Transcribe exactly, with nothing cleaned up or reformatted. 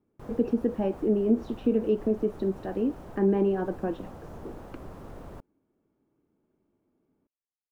He participates in the Institute of Ecosystem Studies and many other projects.